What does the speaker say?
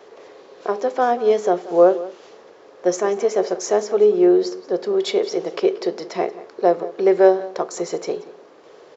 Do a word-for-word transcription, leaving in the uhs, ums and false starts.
After five years of work, the scientists have successfully used the two chips in the kit to detect liver toxicity.